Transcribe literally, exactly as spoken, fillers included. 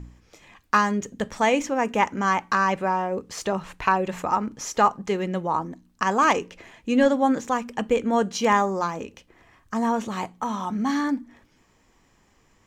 And the place where I get my eyebrow stuff powder from, stopped doing the one I like. You know, the one that's like a bit more gel-like. And I was like, oh man,